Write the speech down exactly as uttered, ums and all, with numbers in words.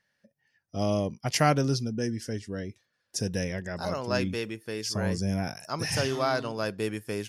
Um, I tried to listen to Babyface Ray today. I got. About I don't like Babyface Ray. In. I, I'm gonna tell you why I don't like Babyface